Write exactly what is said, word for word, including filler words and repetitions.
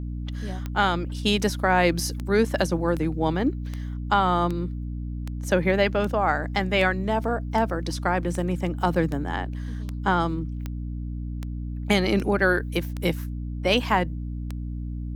Yeah. Um, he describes Ruth as a worthy woman. Um, so here they both are, and they are never, ever described as anything other than that. Mm-hmm. Um, and in order, if if they had